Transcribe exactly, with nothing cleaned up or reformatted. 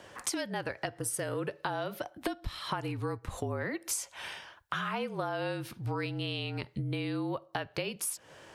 to another episode of the Potty Report. I love bringing new updates